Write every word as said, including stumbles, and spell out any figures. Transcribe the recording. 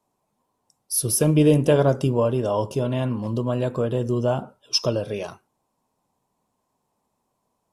Zuzenbide integratiboari dagokionean mundu mailako eredu da Euskal Herria.